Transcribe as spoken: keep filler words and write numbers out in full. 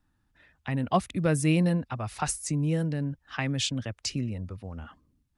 einen oft übersehenen, aber faszinierenden heimischen Reptilienbewohner.